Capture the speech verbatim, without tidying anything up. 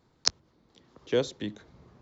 час пик